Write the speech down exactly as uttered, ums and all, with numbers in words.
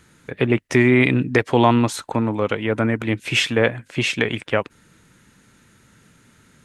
Elektriğin depolanması konuları ya da ne bileyim fişle fişle ilk yap.